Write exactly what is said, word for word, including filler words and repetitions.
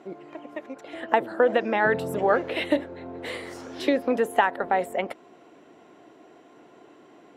I've heard that marriages work. Choosing to sacrifice and